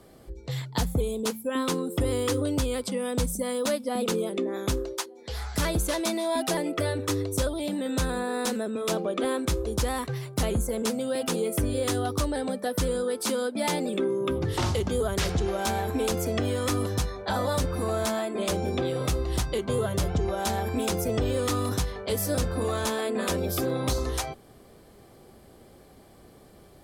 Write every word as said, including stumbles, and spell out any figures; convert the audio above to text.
I feel me frown free when you try me say we jai me na. Kai say me no I can't them, so we me mama me wa bodam ija. Kai say me no we gi see wa come mo ta feel we cho bia ni wo. Edu anajua me ntimi o, I want kwa na edu o. Edu anajua me ntimi o, eso kwa na mi so.